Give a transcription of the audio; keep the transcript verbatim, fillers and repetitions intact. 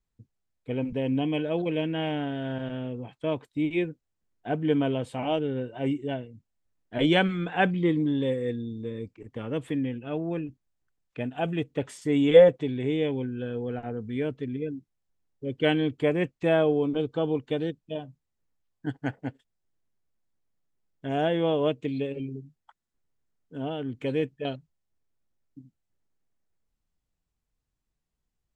الكلام ده. انما الاول انا رحتها كتير قبل ما الاسعار، أي... ايام قبل ال... ال... تعرف ان الاول كان قبل التاكسيات اللي هي وال... والعربيات اللي هي، كان الكاريتا ونركبوا الكاريتا. ايوه وقت ال... ال... اه الكاريتا.